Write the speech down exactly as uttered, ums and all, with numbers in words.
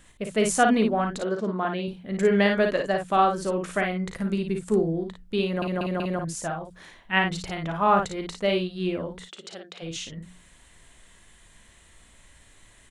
if they suddenly want a little money and remember that their father's old friend can be befooled, being in himself and tender-hearted, they yield to temptation.